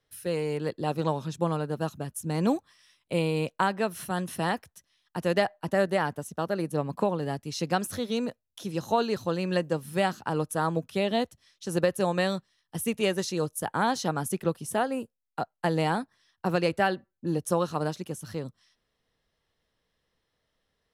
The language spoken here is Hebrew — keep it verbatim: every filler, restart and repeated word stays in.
ולהעביר לו חשבון או לדווח בעצמנו. אגב, פאנ פאקט, אתה יודע, אתה יודע, אתה סיפרת לי את זה במקור לדעתי, שגם שכירים כביכול יכולים לדווח על הוצאה מוכרת, שזה בעצם אומר, עשיתי איזושהי הוצאה שהמעסיק לא כיסה לי עליה, אבל היא הייתה לצורך העבודה שלי כשכיר.